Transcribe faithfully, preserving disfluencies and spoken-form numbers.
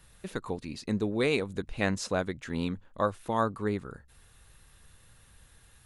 difficulties in the way of the Pan-Slavic dream are far graver.